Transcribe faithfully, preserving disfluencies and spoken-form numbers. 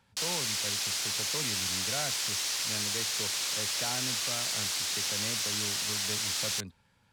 Parecchi spettatori, e li ringrazio, mi hanno detto eh, Canepa, anziché Canepa, io l'ho fatto